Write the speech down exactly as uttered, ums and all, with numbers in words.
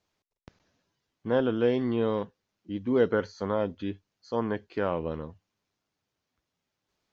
Nel legno i due personaggi sonnecchiavano.